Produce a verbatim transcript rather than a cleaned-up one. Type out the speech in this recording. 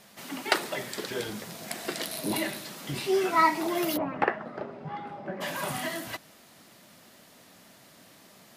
Like the... Yeah. She's not doing that.